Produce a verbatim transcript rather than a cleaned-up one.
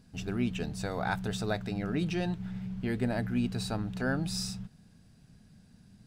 the region. So after selecting your region, you're gonna agree to some terms.